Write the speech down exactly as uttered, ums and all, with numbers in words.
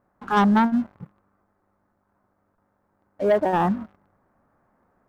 makanan, iya kan?